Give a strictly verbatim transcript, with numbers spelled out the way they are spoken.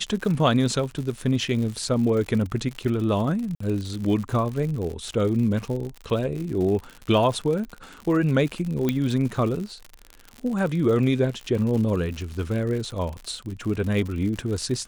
to confine yourself to the finishing of some work in a particular line, as wood carving, or stone, metal, clay, or glasswork, or in making or using colours? Or have you only that general knowledge of the various arts which would enable you to assist